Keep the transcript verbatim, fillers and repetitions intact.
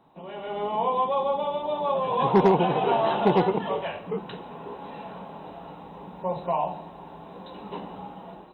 Wait, wait, wait, whoa, whoa, whoa, whoa, whoa, whoa, whoa, whoa, whoa. Okay. Close call.